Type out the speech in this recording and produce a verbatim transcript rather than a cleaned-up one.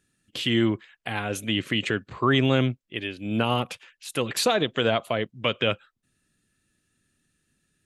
Q as the featured prelim. It is not. Still excited for that fight, but the